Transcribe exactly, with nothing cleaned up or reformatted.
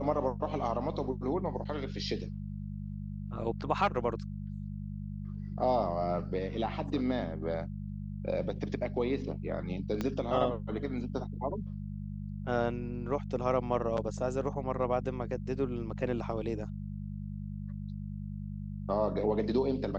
مره بروح الاهرامات وابو الهول، ما بروحهاش غير في الشتاء. آه، وبتبقى حر برضه. اه ب... الى حد ما ب... آه، بس بتبقى كويسه. يعني انت نزلت الهرم اه. قبل كده؟ نزلت تحت الهرم؟ آه، رحت الهرم مرة اه، بس عايز اروحه مرة بعد ما جددوا المكان اللي حواليه ده. اه ج- وجددوه امتى